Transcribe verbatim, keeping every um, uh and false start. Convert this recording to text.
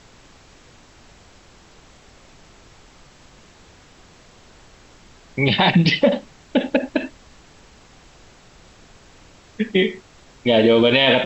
Nggak ada. Nggak, jawabannya